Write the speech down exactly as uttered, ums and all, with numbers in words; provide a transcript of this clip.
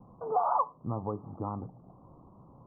My voice is gone, but